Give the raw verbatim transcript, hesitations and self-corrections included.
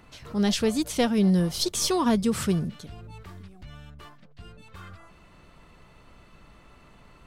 On a choisi de faire une fiction radiophonique.